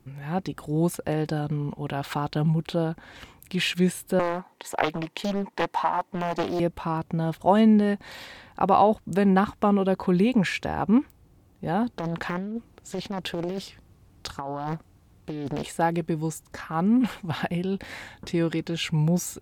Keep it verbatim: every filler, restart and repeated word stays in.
ja, die Großeltern oder Vater, Mutter, Geschwister, das eigene Kind, der Partner, der Ehepartner, Freunde. Aber auch wenn Nachbarn oder Kollegen sterben, ja, dann kann sich natürlich Trauer bilden. Ich sage bewusst kann, weil theoretisch muss